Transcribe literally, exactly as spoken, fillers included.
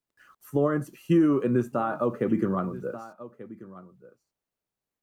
Florence Pugh in this thought, okay, we can run with this. Okay, we can run with this.